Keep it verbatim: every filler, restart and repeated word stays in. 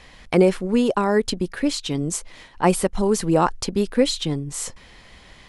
And if we are to be Christians, I suppose we ought to be Christians.